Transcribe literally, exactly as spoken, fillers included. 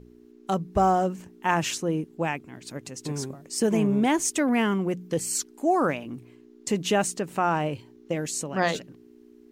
above Ashley Wagner's artistic mm-hmm. score. So they mm-hmm. messed around with the scoring to justify their selection. Right.